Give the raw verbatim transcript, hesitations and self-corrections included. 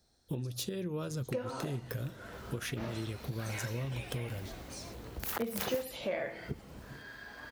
Umuceri waza kuguteka ushemerere kubanza wagutorana. It's just hair.